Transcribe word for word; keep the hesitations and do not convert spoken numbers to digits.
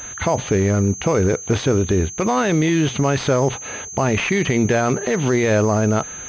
coffee and toilet facilities, but I amused myself by shooting down every airliner